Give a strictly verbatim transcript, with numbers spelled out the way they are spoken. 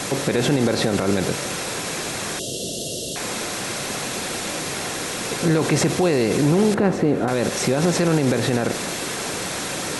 Pero es una inversión realmente. Lo que se puede, nunca se... A ver, si vas a hacer una inversión...